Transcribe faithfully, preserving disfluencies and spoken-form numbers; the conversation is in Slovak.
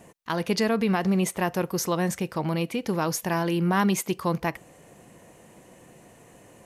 Ale keďže robím administrátorku slovenskej komunity tu v Austrálii, mám istý kontakt